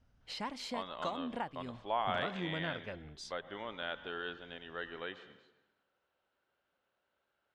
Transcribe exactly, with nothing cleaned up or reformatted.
Xarxa on the, on Com the, Ràdio. On the fly, Ràdio Menàrguens. By doing that, there isn't any regulations.